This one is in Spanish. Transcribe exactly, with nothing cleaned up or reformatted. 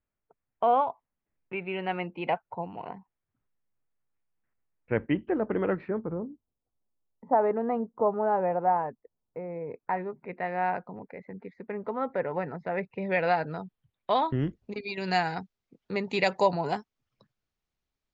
O vivir una mentira cómoda. Repite la primera opción, perdón. Saber una incómoda verdad. Eh, algo que te haga como que sentir súper incómodo, pero bueno, sabes que es verdad, ¿no? O ¿Mm? vivir una mentira cómoda.